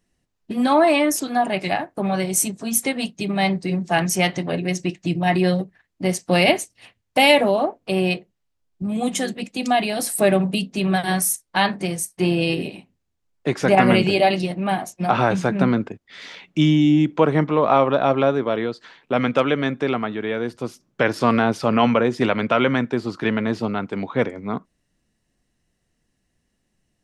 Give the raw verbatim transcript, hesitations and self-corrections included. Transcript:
No es una regla, como de si fuiste víctima en tu infancia, te vuelves victimario después, pero eh, muchos victimarios fueron víctimas antes de, de Exactamente. agredir a alguien más, ¿no? Ajá, Ujú. exactamente. Y, por ejemplo, habla, habla de varios, lamentablemente la mayoría de estas personas son hombres y lamentablemente sus crímenes son ante mujeres, ¿no?